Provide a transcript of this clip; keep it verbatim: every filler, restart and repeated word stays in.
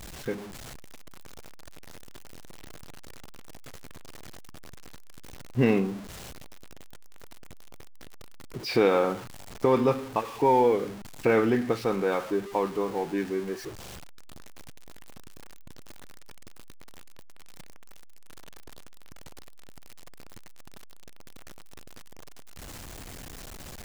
फिर हम्म। अच्छा, तो मतलब आपको ट्रैवलिंग पसंद है, आपकी आउटडोर हॉबीज में से?